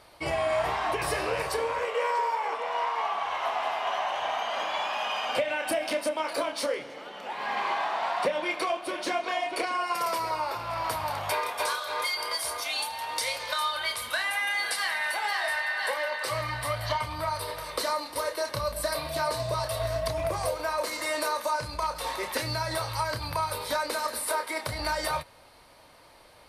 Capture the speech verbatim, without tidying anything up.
This is Lithuania! Can I take you to my country? Can we go to Jamaica? Out in the street, they call it murder. Welcome to Jamrock, camp where the thugs and camp at. Compound now within a van back. It in your handbag, your knapsack, it in your